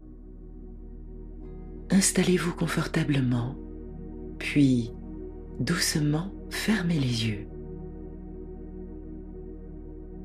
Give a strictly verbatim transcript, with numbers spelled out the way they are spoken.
Installez-vous confortablement, puis doucement fermez les yeux.